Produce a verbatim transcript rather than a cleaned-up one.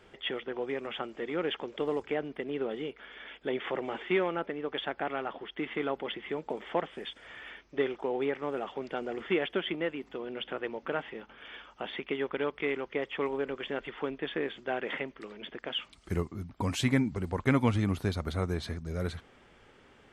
hechos de gobiernos anteriores, con todo lo que han tenido allí. La información ha tenido que sacarla a la justicia y la oposición con forces del gobierno de la Junta de Andalucía. Esto es inédito en nuestra democracia, así que yo creo que lo que ha hecho el gobierno de Cristina Cifuentes es dar ejemplo en este caso. Pero consiguen, ¿por qué no consiguen ustedes, a pesar de, ese, de dar ese